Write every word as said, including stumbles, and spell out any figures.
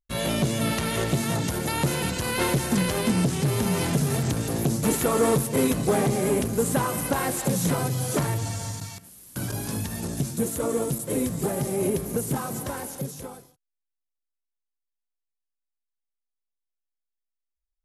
Short Speedway, the South's fastest short track. DeSoto Speedway, the South's fastest short track.